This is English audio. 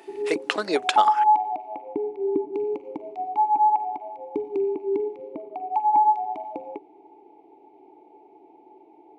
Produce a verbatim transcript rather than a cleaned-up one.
Take plenty of time.